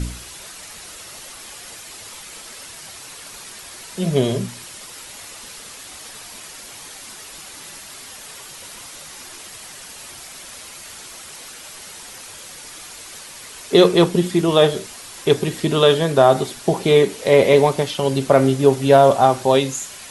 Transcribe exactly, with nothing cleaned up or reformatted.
Uhum. Eu, eu prefiro leg- eu prefiro legendados porque é, é uma questão de para mim de ouvir a, a voz